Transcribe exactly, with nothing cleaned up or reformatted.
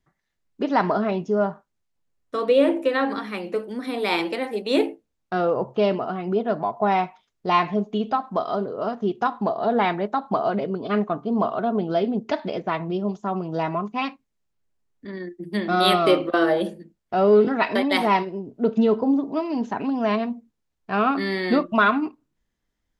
Biết làm mỡ hành chưa? Tôi biết cái đó, mỡ hành tôi cũng hay làm, cái đó thì biết. Ờ ok, mỡ hành biết rồi, bỏ qua. Làm thêm tí tóp mỡ nữa, thì tóp mỡ làm lấy tóp mỡ để mình ăn, còn cái mỡ đó mình lấy mình cất để dành đi, hôm sau mình làm món khác. Ừ. Nghe tuyệt Ờ. vời. Ừ, nó Vậy rảnh là làm được nhiều công dụng lắm, mình sẵn mình làm. Đó, nước ừ. mắm.